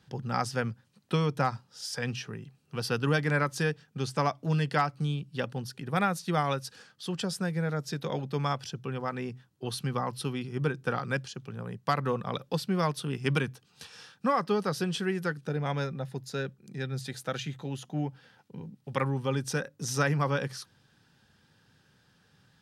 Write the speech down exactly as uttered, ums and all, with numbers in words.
pod názvem Toyota Century. Ve své druhé generaci dostala unikátní japonský dvanáctiválec. V současné generaci to auto má přeplňovaný osmiválcový hybrid, teda nepřeplňovaný, pardon, ale osmiválcový hybrid. No a Toyota Century, tak tady máme na fotce jeden z těch starších kousků, opravdu velice zajímavé ex-